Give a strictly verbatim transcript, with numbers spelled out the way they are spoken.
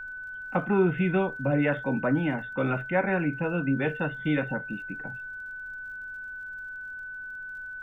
Ha producido varias compañías con las que ha realizado diversas giras artísticas.